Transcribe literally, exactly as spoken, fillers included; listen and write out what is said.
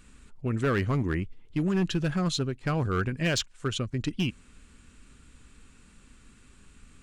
When very hungry, he went into the house of a cowherd and asked for something to eat.